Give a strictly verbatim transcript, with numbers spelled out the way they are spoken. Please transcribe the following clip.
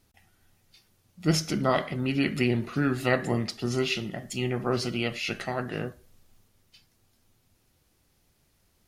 This did not immediately improve Veblen's position at the University of Chicago.